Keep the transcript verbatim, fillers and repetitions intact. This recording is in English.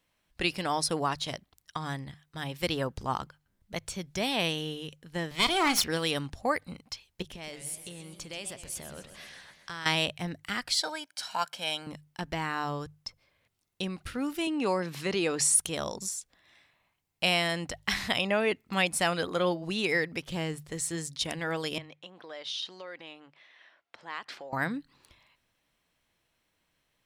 but you can also watch it on my video blog. But today, the video is really important because in today's episode, I am actually talking about improving your video skills. And I know it might sound a little weird because this is generally an English learning platform.